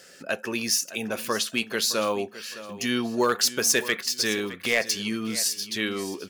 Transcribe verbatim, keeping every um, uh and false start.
at least in the first week or so, do work specific to get used to